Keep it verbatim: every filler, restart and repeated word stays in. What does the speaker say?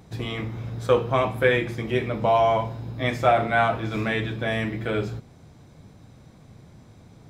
team. So pump fakes and getting the ball inside and out is a major thing because